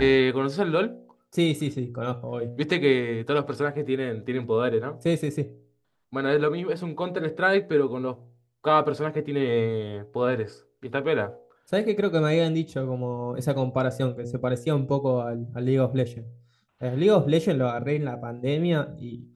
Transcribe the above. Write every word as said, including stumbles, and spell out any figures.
Eh, ¿conoces el LOL? Sí, sí, sí, conozco hoy. Viste que todos los personajes tienen, tienen poderes, ¿no? Sí, sí, sí. Bueno, es lo mismo, es un Counter-Strike, pero con los. Cada personaje tiene poderes. ¿Y esta pela? ¿Sabes qué? Creo que me habían dicho como esa comparación, que se parecía un poco al, al League of Legends. El League of Legends lo agarré en la pandemia y